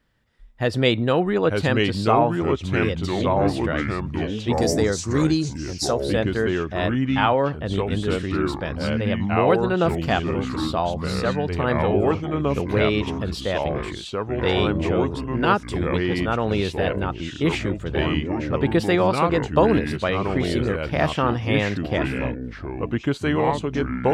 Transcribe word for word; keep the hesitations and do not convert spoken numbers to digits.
has made no real attempt to solve the enabling strikes because they are greedy and self-centered at our and the industry's expense. They have more than enough capital to solve several times over the wage and staffing issues. They chose not to because not only is that not the issue for them, but because they also get bonus by increasing their cash on hand cash flow. But because they also get bonus